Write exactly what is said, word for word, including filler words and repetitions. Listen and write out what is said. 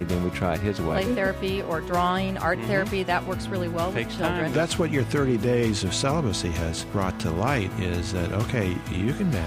Then we try it his way. Play therapy or drawing, art mm-hmm. therapy, that works really well Takes with children. Time. That's what your thirty days of celibacy has brought to light, is that, okay, you can manage.